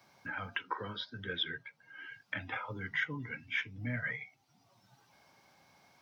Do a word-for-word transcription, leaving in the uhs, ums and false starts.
how to cross the desert, and how their children should marry.